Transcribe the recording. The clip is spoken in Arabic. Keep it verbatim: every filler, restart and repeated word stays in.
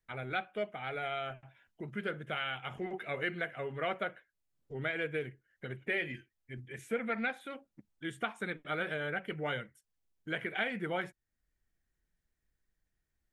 على اللابتوب، على الكمبيوتر بتاع اخوك او ابنك او مراتك وما الى ذلك. فبالتالي السيرفر نفسه يستحسن يبقى راكب وايرد، لكن اي ديفايس